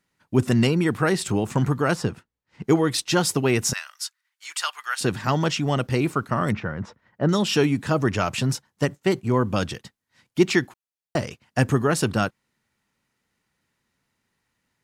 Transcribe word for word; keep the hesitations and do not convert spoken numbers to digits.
with the Name Your Price tool from Progressive. It works just the way it sounds. You tell Progressive how much you want to pay for car insurance, and they'll show you coverage options that fit your budget. Get your quote today at progressive dot com.